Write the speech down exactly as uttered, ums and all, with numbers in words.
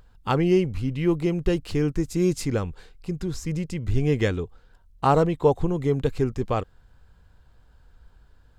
আমি এই ভিডিও গেমটাই খেলতে চেয়েছিলাম কিন্তু সিডিটা ভেঙে গেল আর আমি কখনো গেমটা খেলতে পারবো না।